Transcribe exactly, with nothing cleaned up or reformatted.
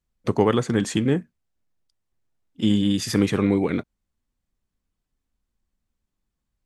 Tocó verlas en el cine y sí se me hicieron muy buenas.